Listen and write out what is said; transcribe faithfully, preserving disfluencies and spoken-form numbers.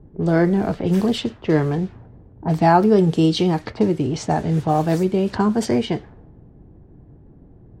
learner of English and German, I value engaging activities that involve everyday conversation.